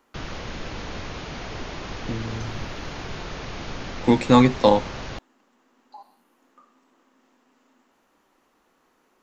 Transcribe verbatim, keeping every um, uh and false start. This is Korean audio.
그렇긴 하겠다.